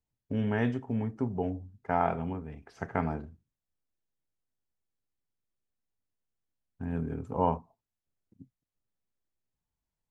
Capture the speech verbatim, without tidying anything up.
Um médico muito bom. Caramba, velho, que sacanagem. Meu Deus. Ó,